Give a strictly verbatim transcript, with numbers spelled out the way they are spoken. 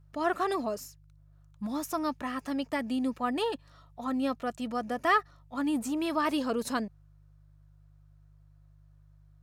पर्खनुहोस्, मसँग प्राथमिकता दिनुपर्ने अन्य प्रतिबद्धता अनि जिम्मेवारीहरू छन्।